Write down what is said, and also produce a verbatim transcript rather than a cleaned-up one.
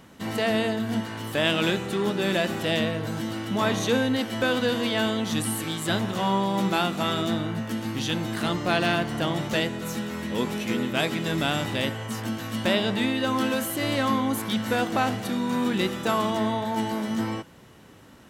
Terre, faire le tour de la terre. Moi je n'ai peur de rien, je suis un grand marin. Je ne crains pas la tempête, aucune vague ne m'arrête. Perdu dans l'océan, skipper par tous les temps.